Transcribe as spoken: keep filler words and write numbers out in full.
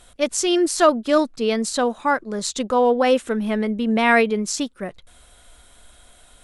It seemed so guilty and so heartless to go away from him and be married in secret.